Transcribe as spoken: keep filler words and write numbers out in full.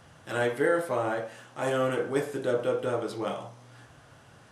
and I verify I own it with the www as well.